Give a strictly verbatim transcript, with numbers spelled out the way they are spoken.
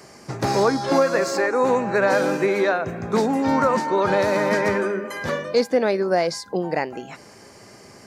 Hoy puede ser un gran día, duro con él. Este no hay duda es un gran día.